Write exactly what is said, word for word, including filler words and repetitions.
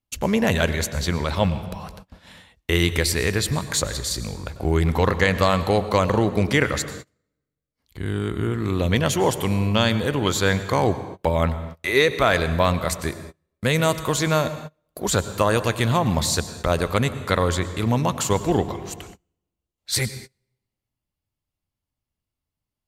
Jospa minä järjestän sinulle hampaat. Eikä se edes maksaisi sinulle kuin korkeintaan kookkaan ruukun kirkasta. Kyllä, minä suostun näin edulliseen kauppaan. Epäilen vankasti. Meinaatko sinä kusettaa jotakin hammasseppää, joka nikkaroisi ilman maksua purukaluston? Sitten